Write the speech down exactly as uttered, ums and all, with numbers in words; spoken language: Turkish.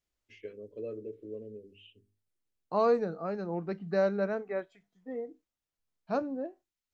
Yani o kadar bile kullanamıyormuşsun. Aynen aynen, oradaki değerler hem gerçekçi değil hem de